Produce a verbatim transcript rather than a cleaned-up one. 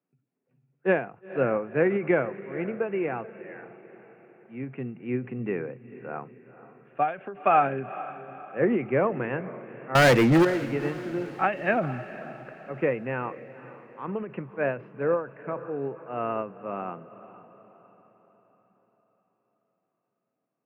Yeah, so there you go. For anybody out there, you can you can do it. So five for five. There you go, man. All right, are you ready to get into this? I am. Okay, now I'm going to confess there are a couple of um,